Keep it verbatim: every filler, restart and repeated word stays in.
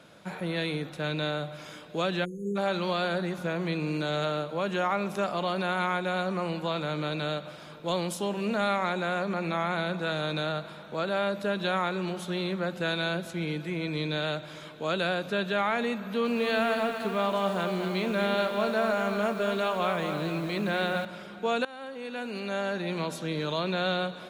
أحييتنا واجعلها الوارث منا واجعل ثأرنا على من ظلمنا وانصرنا على من عادانا ولا تجعل مصيبتنا في ديننا ولا تجعل الدنيا أكبر همنا ولا مبلغ علمنا ولا إلى النار مصيرنا